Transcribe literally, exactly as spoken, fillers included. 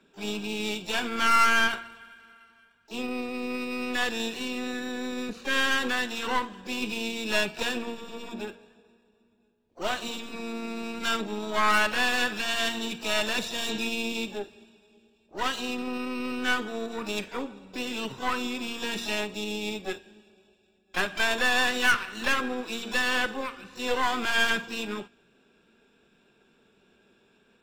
به جمعا إن الإنسان لربه لكنود وإنه على ذلك لشهيد وإنه لحب الخير لشديد أفلا يعلم إذا بعثر ما في القبور